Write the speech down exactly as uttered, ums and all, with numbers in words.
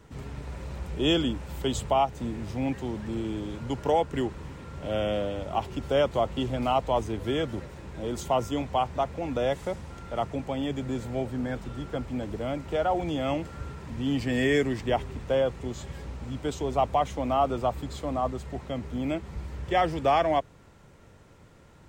Ele fez parte, junto de, do próprio é, arquiteto aqui, Renato Azevedo, eles faziam parte da Condeca, era a Companhia de Desenvolvimento de Campina Grande, que era a união de engenheiros, de arquitetos, de pessoas apaixonadas, aficionadas por Campina, que ajudaram a